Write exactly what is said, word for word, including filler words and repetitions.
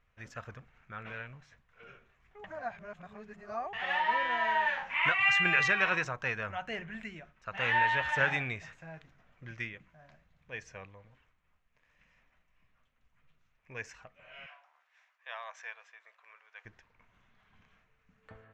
غادي تاخذو مع الميرينوس؟ لا حنا في الخروج ديالها غير لا اش من العجل اللي غادي تعطيه دابا؟ نعطيه البلديه. تعطيه العجل خص هادي النيت. خص هادي بلديه. الله يسهل الامور. الله يسخر. يا سير سيدي نكملو داك الدو.